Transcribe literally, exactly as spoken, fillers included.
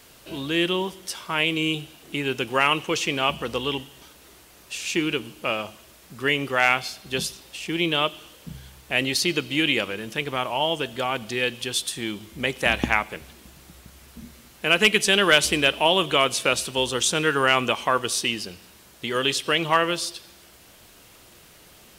little tiny, either the ground pushing up or the little shoot of uh, green grass just shooting up, and you see the beauty of it and think about all that God did just to make that happen. And I think it's interesting that all of God's festivals are centered around the harvest season. The early spring harvest,